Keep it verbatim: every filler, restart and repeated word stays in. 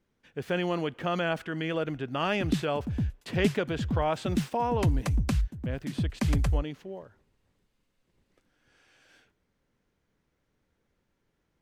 If anyone would come after me, let him deny himself, take up his cross, and follow me. Matthew sixteen twenty-four.